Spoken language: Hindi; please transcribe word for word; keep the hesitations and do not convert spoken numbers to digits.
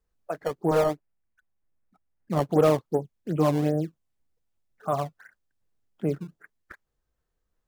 अच्छा पूरा। हाँ पूरा उसको जो हमने। हाँ हाँ, ठीक है।